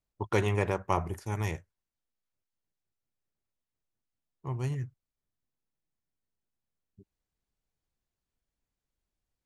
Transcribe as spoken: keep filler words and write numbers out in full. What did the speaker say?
Bukannya nggak ada pabrik sana ya? Oh banyak.